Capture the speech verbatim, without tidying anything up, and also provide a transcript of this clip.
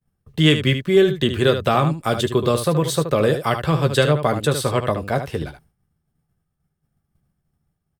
ଟିଏ ବିପିଏଲ୍ ଟିଭିର ଦାମ ଆଜିକୁ ଦଶ ବର୍ଷ ତଳେ ଆଠ ହଜାର ପାଞ୍ଚଶହ ଟଙ୍କା ଥିଲା।